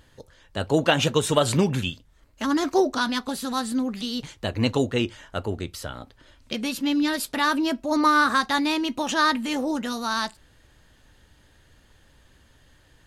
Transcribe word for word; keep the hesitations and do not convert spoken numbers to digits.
Tak koukáš, jako sova znudlí. Já nekoukám, jako sova znudlí. Tak nekoukej a koukej psát. Ty bys mi měl správně pomáhat a ne mi pořád vyhudovat.